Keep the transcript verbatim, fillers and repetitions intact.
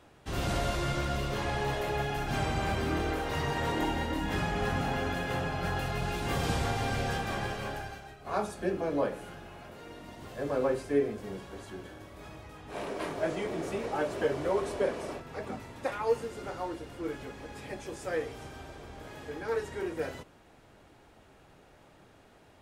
I've spent my life and my life savings in this pursuit. As you can see, I've spared no expense. I've got thousands of hours of footage of potential sightings. They're not as good as that.